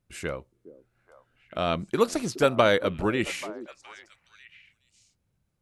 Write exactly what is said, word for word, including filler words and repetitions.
show. Um, it looks like it's done by a British